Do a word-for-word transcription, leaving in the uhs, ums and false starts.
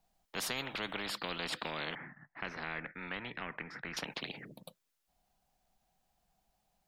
The Saint Gregory's College Choir has had many outings recently.